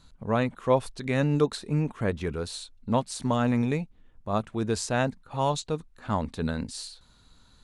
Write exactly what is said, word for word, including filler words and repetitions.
Rycroft again looks incredulous, not smilingly, but with a sad cast of countenance.